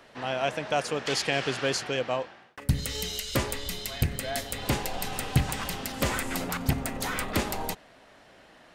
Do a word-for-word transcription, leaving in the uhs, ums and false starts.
I, I think that's what this camp is basically about.